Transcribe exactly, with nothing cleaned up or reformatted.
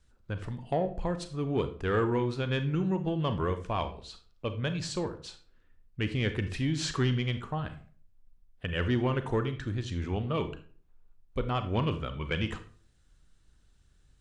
Then from all parts of the wood there arose an innumerable number of fowls, of many sorts, making a confused screaming and crying, and every one according to his usual note, but not one of them of any kind.